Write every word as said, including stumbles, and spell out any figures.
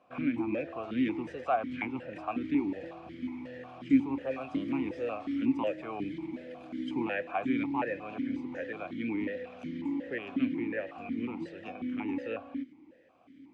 他们每个人也都是在排着很长的队伍。听说他们早上也是很早就出来排队了，八点多就开始排队了，因为会浪费掉很多的时间。他也是